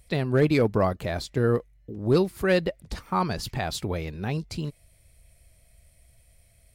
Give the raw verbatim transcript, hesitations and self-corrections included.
and radio broadcaster Wilfred Thomas passed away in nineteen